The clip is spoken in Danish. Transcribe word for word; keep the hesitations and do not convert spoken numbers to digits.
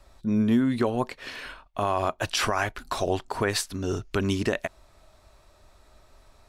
New York og A Tribe Called Quest med Bonita.